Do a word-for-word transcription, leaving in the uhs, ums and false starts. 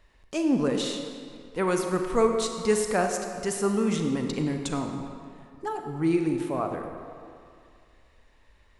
English. There was reproach, disgust, disillusionment in her tone. Not really, Father.